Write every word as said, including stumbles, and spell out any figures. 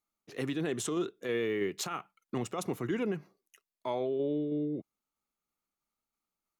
at vi i den her episode øh, tager nogle spørgsmål fra lytterne, og